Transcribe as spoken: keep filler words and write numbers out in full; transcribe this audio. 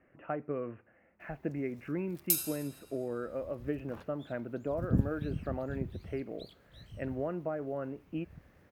type of, has to be a dream sequence or a, a vision of some kind, but the daughter emerges from underneath the table, and one by one, each